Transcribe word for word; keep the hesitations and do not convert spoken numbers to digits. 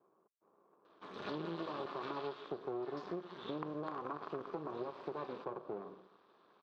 bi mila hamabosteko urritik bi mila hamaseiko maiatzera bitartean.